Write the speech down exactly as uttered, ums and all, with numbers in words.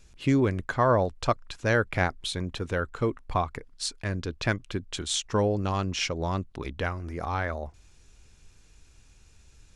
Hugh and Carl tucked their caps into their coat pockets and attempted to stroll nonchalantly down the aisle.